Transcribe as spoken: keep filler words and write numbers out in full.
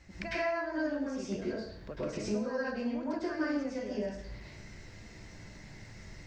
cada uno de los municipios, porque sin duda vienen muchas más iniciativas